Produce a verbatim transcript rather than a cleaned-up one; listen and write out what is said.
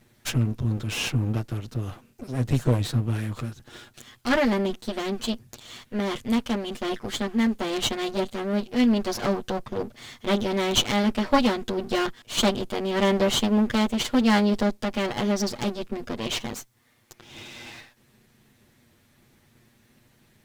pontosan betartva az etikai szabályokat. Arra lennék kíváncsi, mert nekem, mint laikusnak nem teljesen egyértelmű, hogy ön, mint az Autóklub regionális elnöke, hogyan tudja segíteni a rendőrség munkáját, és hogyan jutottak el ehhez az együttműködéshez?